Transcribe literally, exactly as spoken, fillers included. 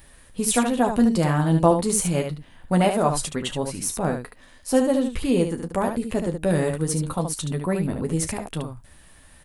He strutted up and down and bobbed his head whenever Osterbridge Horsey spoke, so that it appeared that the brightly feathered bird was in constant agreement with his captor.